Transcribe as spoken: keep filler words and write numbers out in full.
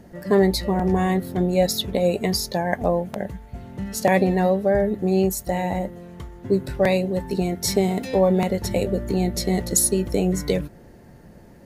come into our mind from yesterday and start over. Starting over means that we pray with the intent or meditate with the intent to see things different.